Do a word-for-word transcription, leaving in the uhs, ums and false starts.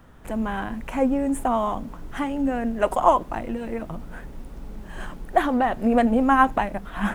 จะมาแค่ยื่นซองให้เงินแล้วก็ออกไปเลยเหรอทำแบบนี้มันไม่มากไปหรอคะ